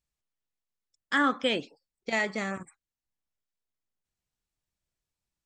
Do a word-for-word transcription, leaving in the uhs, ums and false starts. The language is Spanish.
Ah, ok. Ya, ya.